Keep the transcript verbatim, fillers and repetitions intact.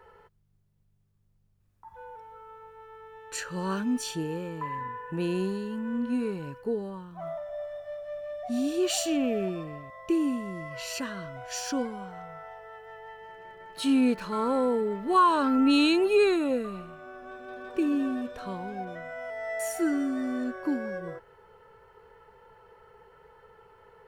床前明月光，疑是地上霜。举头望明月，低头思故